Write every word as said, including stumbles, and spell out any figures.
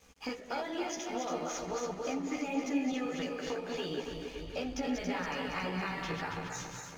His earliest works were incidental music for plays, intermedi and madrigals.